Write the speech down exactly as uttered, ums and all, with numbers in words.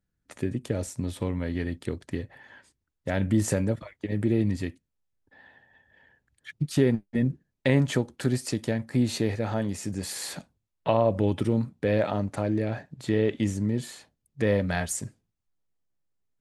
Dedik ya aslında sormaya gerek yok diye. Yani bilsen de fark yine bire inecek. Türkiye'nin en çok turist çeken kıyı şehri hangisidir? A. Bodrum, B. Antalya, C. İzmir, D. Mersin.